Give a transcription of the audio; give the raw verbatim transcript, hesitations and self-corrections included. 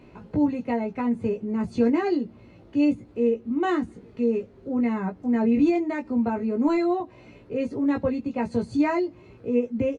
pública de alcance nacional, que es eh, más que una, una vivienda, que un barrio nuevo, es una política social eh, de